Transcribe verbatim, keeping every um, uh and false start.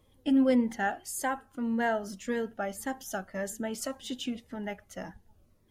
In winter, sap from wells drilled by sapsuckers may substitute for nectar.